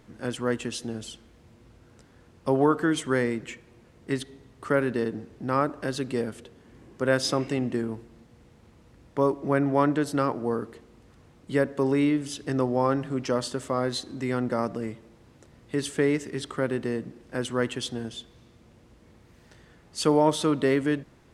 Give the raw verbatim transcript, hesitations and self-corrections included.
as righteousness. A worker's wage is credited not as a gift, but as something due. But when one does not work, yet believes in the one who justifies the ungodly, his faith is credited as righteousness. So also David,